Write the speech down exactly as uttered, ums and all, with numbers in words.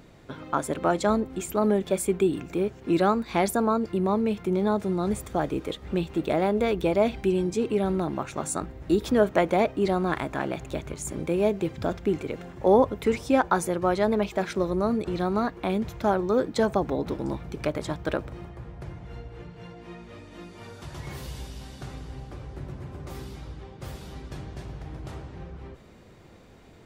Azərbaycan İslam ölkəsi deyildi. İran hər zaman İmam Mehdinin adından istifadə edir. Mehdi gələndə gərək birinci İrandan başlasın. İlk növbədə İrana ədalət gətirsin, deyə deputat bildirib. O, Türkiyə-Azərbaycan əməkdaşlığının İrana ən tutarlı cavab olduğunu diqqətə çatdırıb.